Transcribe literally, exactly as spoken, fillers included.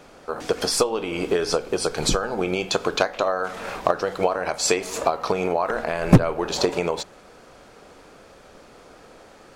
The facility is a, is a concern. We need to protect our, our drinking water, have safe, uh, clean water, and uh, we're just taking those